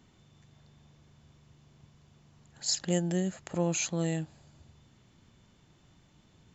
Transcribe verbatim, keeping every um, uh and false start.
следы в прошлое